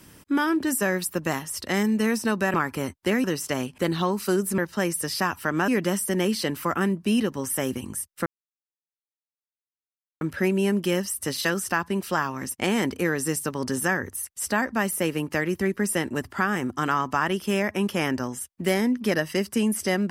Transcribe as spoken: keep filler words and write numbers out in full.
Mom deserves the best, and there's no better market their Mother's Day than Whole Foods and place to shop from your destination for unbeatable savings. From premium gifts to show-stopping flowers and irresistible desserts, start by saving thirty-three percent with Prime on all body care and candles. Then get a fifteen stem